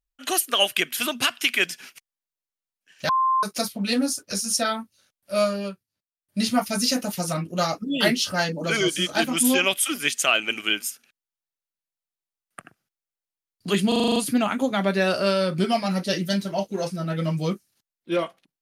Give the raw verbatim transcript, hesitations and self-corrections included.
Kosten drauf gibt, für so ein Pappticket. Ja, das Problem ist, es ist ja äh, nicht mal versicherter Versand oder nee. Einschreiben oder so. Die, die musst du ja noch zusätzlich zahlen, wenn du willst. Ich muss mir noch angucken, aber der äh, Böhmermann hat ja Eventim auch gut auseinandergenommen wohl. Ja.